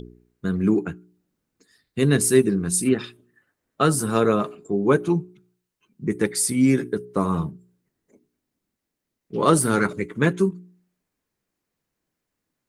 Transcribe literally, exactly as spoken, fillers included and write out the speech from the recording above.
مملوءة. هنا السيد المسيح أظهر قوته بتكسير الطعام، وأظهر حكمته